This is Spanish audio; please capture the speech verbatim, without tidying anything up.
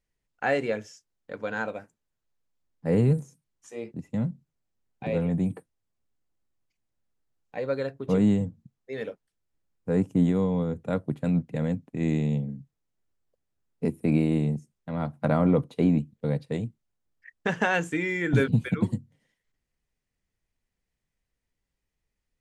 Aerials. Es buena arda. ¿Aerials? Sí, ¿Sí se llama? Igual me Aerials. tinca. Ahí para que la escuché. Oye, Dímelo. ¿sabéis que yo estaba escuchando últimamente este que se llama Faraón Love Shady? ¿Lo cachai? Sí, el del Perú.